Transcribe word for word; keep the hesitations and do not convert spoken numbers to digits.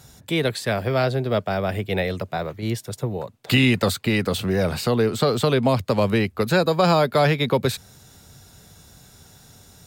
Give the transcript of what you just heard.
Kiitoksia. Hyvää syntymäpäivää, hikinen iltapäivä, viisitoista vuotta. Kiitos, kiitos vielä. Se oli, se, se oli mahtava viikko. Sieltä on vähän aikaa hikikopissa